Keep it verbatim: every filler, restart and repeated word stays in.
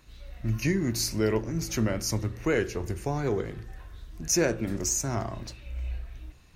Gudes little instruments on the bridge of the violin, deadening the sound.